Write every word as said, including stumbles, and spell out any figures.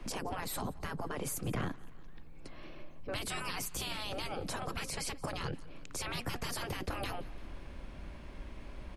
제공할 수 없다고 말했습니다. 미중 에스티에이는 천구백칠십구 년 지미 카터 전 대통령